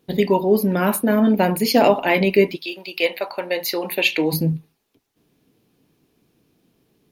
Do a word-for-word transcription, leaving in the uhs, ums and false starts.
rigorosen Maßnahmen waren sicher auch einige, die gegen die Genfer Konvention verstoßen.